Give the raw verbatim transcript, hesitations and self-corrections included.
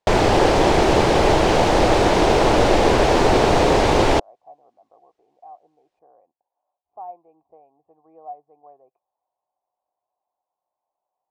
I kind of remember we're being out in nature and finding things and realizing where they